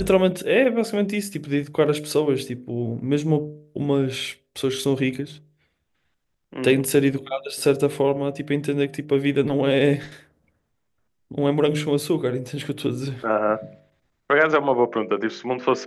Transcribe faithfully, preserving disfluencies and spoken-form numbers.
Literalmente, é basicamente isso, tipo, de educar as pessoas, tipo, mesmo umas pessoas que são ricas têm Uhum. de ser educadas de certa forma, tipo, a entender que tipo, a vida não é, não é morangos com açúcar, entendes o que eu estou a dizer? Aham. Por acaso é uma boa pergunta. Tipo, se o mundo fosse